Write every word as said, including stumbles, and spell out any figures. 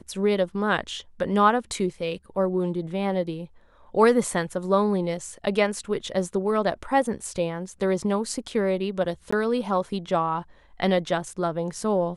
gets rid of much, but not of toothache or wounded vanity, or the sense of loneliness, against which, as the world at present stands, there is no security but a thoroughly healthy jaw and a just loving soul.